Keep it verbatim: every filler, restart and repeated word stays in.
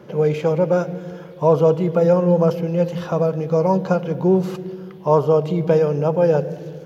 و اشاره به آزادی بیان و مسئولیت خبرنگاران کرد. گفت آزادی بیان نباید